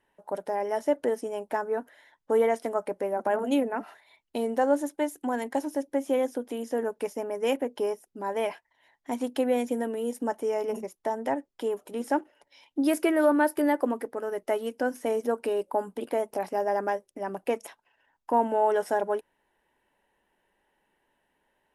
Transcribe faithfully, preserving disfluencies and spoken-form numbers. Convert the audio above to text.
cortar el láser, pero sin en cambio, pues ya las tengo que pegar para unir, ¿no? En dados espe bueno, en casos especiales utilizo lo que es M D F, que es madera. Así que vienen siendo mis materiales estándar que utilizo. Y es que luego más que nada como que por los detallitos es lo que complica de trasladar la, ma la maqueta, como los árboles